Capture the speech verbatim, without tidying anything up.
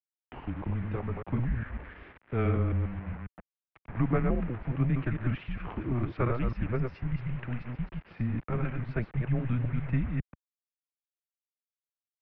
comme une terme connue. Euh, globalement, pour vous donner quelques chiffres, euh, Salaris, c'est vingt-six mille villes touristiques, c'est un virgule cinq million de nuitées.